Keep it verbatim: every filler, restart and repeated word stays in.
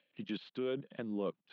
He just stood and looked.